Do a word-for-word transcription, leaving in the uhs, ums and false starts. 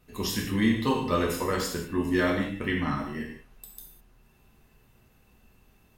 È costituito dalle foreste pluviali primarie.